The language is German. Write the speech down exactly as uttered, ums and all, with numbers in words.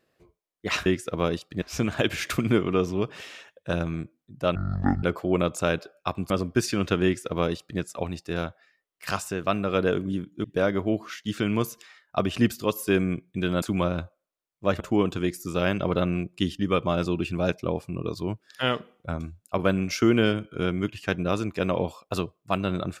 Ja, aber ich bin jetzt eine halbe Stunde oder so. Ähm, dann in der Corona-Zeit ab und zu mal so ein bisschen unterwegs, aber ich bin jetzt auch nicht der krasse Wanderer, der irgendwie Berge hochstiefeln muss. Aber ich liebe es trotzdem, in der Natur mal Natur unterwegs zu sein, aber dann gehe ich lieber mal so durch den Wald laufen oder so. Ja. Ähm, aber wenn schöne äh, Möglichkeiten da sind, gerne auch, also wandern in Anführungszeichen,